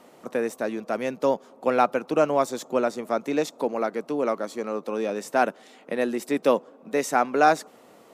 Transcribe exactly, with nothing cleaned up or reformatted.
de este ayuntamiento con la apertura de nuevas escuelas infantiles como la que tuve la ocasión el otro día de estar en el distrito de San Blas.